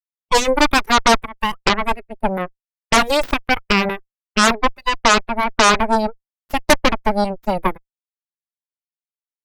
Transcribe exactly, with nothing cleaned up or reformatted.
കേന്ദ്ര കഥാപാത്രത്തെ അവതരിപ്പിക്കുന്ന അലി സഫർ ആണ് ആൽബത്തിലെ പാട്ടുകൾ പാടുകയും ചിട്ടപ്പെടുത്തുകയും ചെയ്തത്.